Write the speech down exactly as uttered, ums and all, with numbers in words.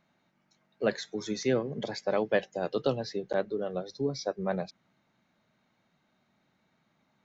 L'exposició restarà oberta a tota la ciutat durant les dues setmanes.